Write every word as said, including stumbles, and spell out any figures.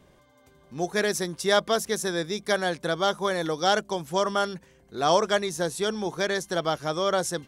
Mujeres en Chiapas que se dedican al trabajo en el hogar conforman la organización Mujeres Trabajadoras en